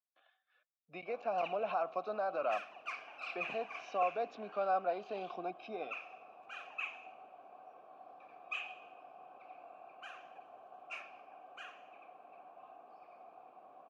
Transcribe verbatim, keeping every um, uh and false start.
دیگه تحمل حرفاتو ندارم. بهت ثابت میکنم رئیس این خونه کیه.